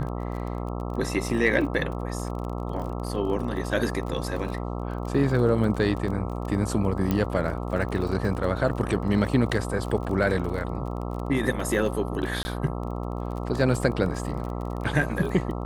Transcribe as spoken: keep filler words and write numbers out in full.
pues sí es ilegal, pero pues con soborno ya sabes que todo se vale. Sí, seguramente ahí tienen, tienen su mordidilla para, para que los dejen trabajar, porque me imagino que hasta es popular el lugar, ¿no? Sí, demasiado popular. Entonces ya no es tan clandestino. Ándale.